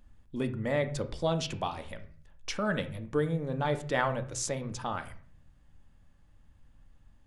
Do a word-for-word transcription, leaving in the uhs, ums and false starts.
Lig Magte plunged by him, turning and bringing the knife down at the same time.